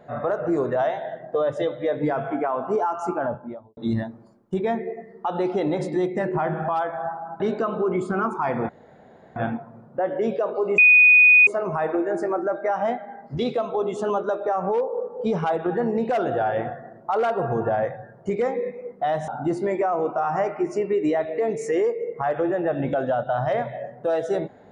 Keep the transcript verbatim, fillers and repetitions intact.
अपरत भी हो जाए तो ऐसे अपक्रिया भी आपकी क्या होती है, ऑक्सीकरण अपक्रिया होती है। ठीक है, अब देखिए नेक्स्ट देखते हैं third part, decomposition of hydrogen. The decomposition of hydrogen से मतलब क्या है, डीकम्पोजिशन मतलब क्या हो कि हाइड्रोजन निकल जाए, अलग हो जाए। ठीक है, ऐसा जिसमें क्या होता है किसी भी रिएक्टेंट से हाइड्रोजन जब निकल जाता है तो ऐसे